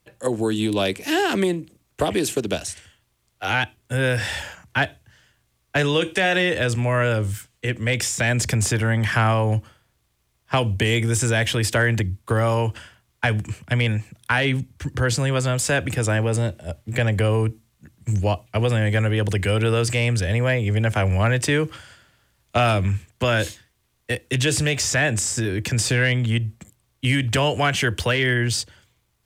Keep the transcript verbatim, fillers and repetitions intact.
or were you like, eh, I mean, probably is for the best? I, uh, I, I looked at it as more of it makes sense considering how how big this is actually starting to grow. I, I mean, I personally wasn't upset because I wasn't gonna go. I wasn't gonna be able to go to those games anyway, even if I wanted to. Um, but it, it just makes sense considering you you don't want your players